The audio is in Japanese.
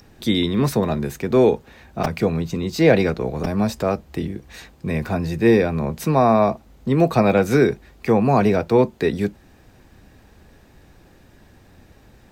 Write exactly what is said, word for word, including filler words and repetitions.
期にもそうなんですけど、あ今日も一日ありがとうございましたっていうね感じで、あの妻にも必ず今日もありがとうって言って